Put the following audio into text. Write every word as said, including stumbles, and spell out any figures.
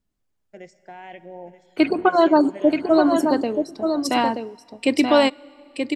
descargo, ¿Qué tipo de, empiezo a poner qué tipo de música te gusta? O sea, ¿qué tipo de, qué tipo